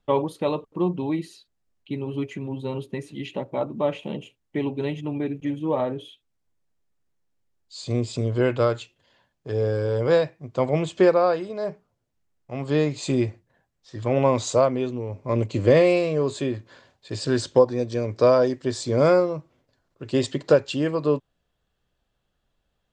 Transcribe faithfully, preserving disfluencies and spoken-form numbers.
jogos que ela produz, que nos últimos anos tem se destacado bastante pelo grande número de usuários. Sim, sim, verdade. É, é, então vamos esperar aí, né? Vamos ver se, se vão lançar mesmo ano que vem ou se, se, se eles podem adiantar aí para esse ano, porque a expectativa do